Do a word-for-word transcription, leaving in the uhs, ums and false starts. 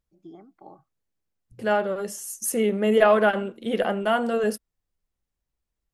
tiempo. Claro, es sí, media hora an- ir andando,